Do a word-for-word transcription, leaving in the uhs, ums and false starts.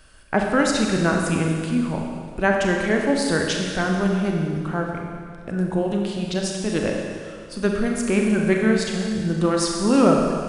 At first he could not see any keyhole, but after a careful search he found one hidden in the carving, and the golden key just fitted it. So the prince gave it a vigorous turn, and the doors flew open.